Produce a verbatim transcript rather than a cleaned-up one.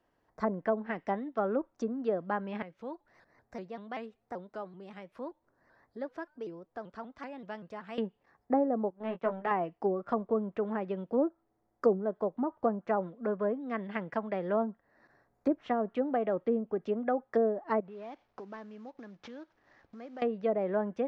thành công hạ cánh vào lúc chín giờ ba mươi hai phút. Thời gian bay tổng cộng mười hai phút. Lúc phát biểu, Tổng thống Thái Anh Văn cho hay, đây là một ngày trọng đại của Không quân Trung Hoa Dân Quốc, cũng là cột mốc quan trọng đối với ngành hàng không Đài Loan. Tiếp sau chuyến bay đầu tiên của chiến đấu cơ I D F của ba mươi mốt năm trước, máy bay do Đài Loan chế